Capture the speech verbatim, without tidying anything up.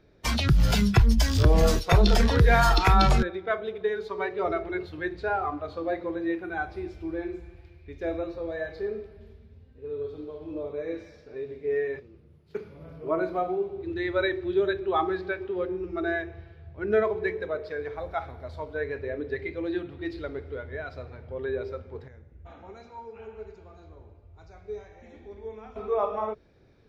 তো সরস্বতী পূজা আর Republic day সবাইকে অনেক অনেক শুভেচ্ছা। আমরা সবাই কলেজে এখানে আছি, স্টুডেন্ট টিচাররা সবাই আছেন। এখানে রোশন বাবু, নরেশ, এইদিকে গণেশ বাবু। কিন্তু এবারে পুজোর একটু আমেজটা একটু মানে অন্যরকম দেখতে পাচ্ছি আর কি, হালকা হালকা সব জায়গাতে। আমি জেকে কলেজেও ঢুকেছিলাম একটু আগে, আসার কলেজ আসার পথে। গণেশ বাবু বলবে কিছু? গণেশ বাবু আচ্ছা, আপনি বলবো না, শুধু আপনার